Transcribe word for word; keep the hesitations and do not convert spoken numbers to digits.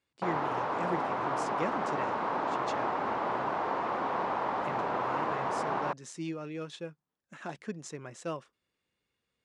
Dear me, everything comes together today, she chattered. And why I am so glad to see you, Alyosha, I couldn't say myself.